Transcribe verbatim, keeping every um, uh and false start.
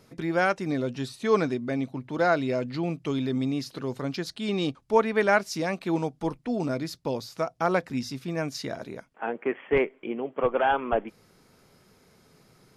privati nella gestione dei beni culturali, ha aggiunto il ministro Franceschini, può rivelarsi anche un'opportuna risposta alla crisi finanziaria. Anche se in un programma di